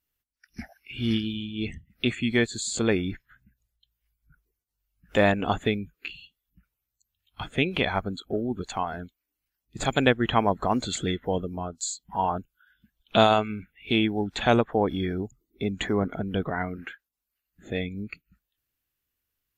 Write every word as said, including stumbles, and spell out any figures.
he, if you go to sleep, then I think, I think it happens all the time. It's happened every time I've gone to sleep while the mod's on. Um, he will teleport you into an underground thing.